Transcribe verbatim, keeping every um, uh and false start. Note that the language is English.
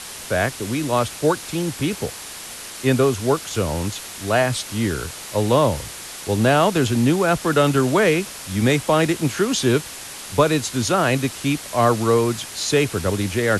fact that we lost fourteen people in those work zones last year alone. Well, now there's a new effort underway. You may find it intrusive, but it's designed to keep our roads safer. W J R